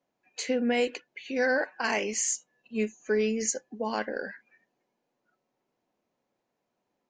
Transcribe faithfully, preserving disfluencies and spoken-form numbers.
To make pure ice, you freeze water.